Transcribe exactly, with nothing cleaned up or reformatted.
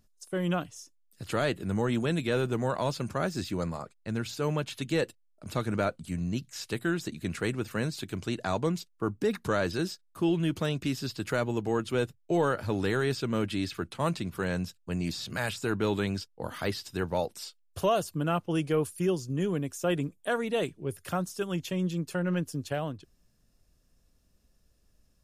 It's very nice. That's right. And the more you win together, the more awesome prizes you unlock. And there's so much to get. I'm talking about unique stickers that you can trade with friends to complete albums for big prizes, cool new playing pieces to travel the boards with, or hilarious emojis for taunting friends when you smash their buildings or heist their vaults. Plus, Monopoly Go feels new and exciting every day with constantly changing tournaments and challenges.